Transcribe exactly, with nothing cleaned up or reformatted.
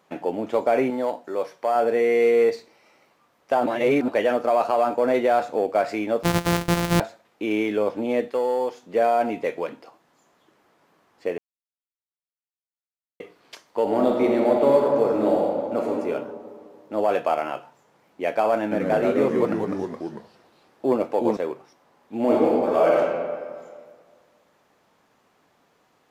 con mucho cariño. Los padres también, que ya no trabajaban con ellas o casi no, y los nietos ya ni te cuento. Se Como no tiene motor, pues no, no funciona, no vale para nada. Y acaban en mercadillos, bueno, unos, unos, unos. unos pocos euros, muy pocos, la verdad.